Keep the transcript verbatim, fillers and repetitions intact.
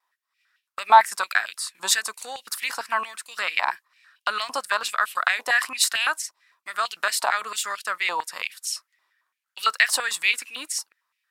Wat maakt het ook uit? We zetten Krol op het vliegtuig naar Noord-Korea. Een land dat weliswaar voor uitdagingen staat, maar wel de beste ouderenzorg ter wereld heeft. Of dat echt zo is, weet ik niet.